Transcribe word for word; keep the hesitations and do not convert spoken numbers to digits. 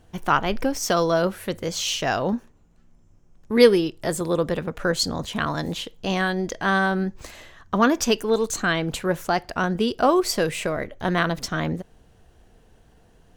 I thought I'd go solo for this show, really as a little bit of a personal challenge. And um, I want to take a little time to reflect on the oh so short amount of time